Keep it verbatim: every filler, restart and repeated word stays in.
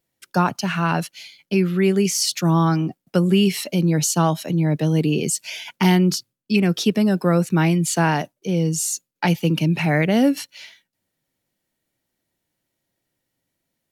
got to have a really strong belief in yourself and your abilities. And, you know, keeping a growth mindset is, I think, imperative.